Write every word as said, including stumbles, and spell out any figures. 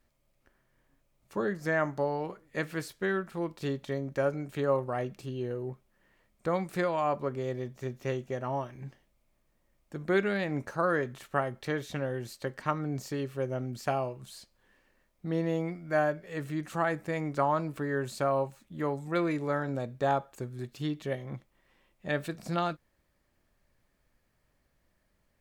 For example, if a spiritual teaching doesn't feel right to you, don't feel obligated to take it on. The Buddha encouraged practitioners to come and see for themselves, meaning that if you try things on for yourself, you'll really learn the depth of the teaching. And if it's not